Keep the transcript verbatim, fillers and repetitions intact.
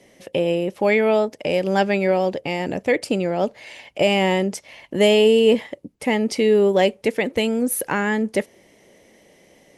a four-year-old, an eleven-year-old, and a thirteen-year-old, and they tend to like different things on different